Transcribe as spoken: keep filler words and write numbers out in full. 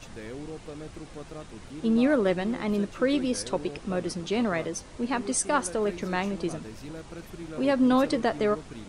In Year eleven and in the previous topic, motors and generators, we have discussed electromagnetism. We have noted that there are